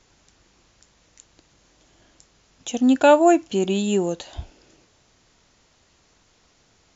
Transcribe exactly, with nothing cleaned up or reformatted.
черниковой период